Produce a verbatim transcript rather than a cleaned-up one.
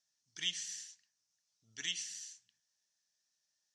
brief, brief.